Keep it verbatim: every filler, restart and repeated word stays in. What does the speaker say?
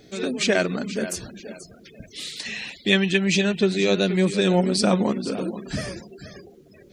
شرمندت. میام اینجا میشینم تازه یادم میفته امام زمان دارم.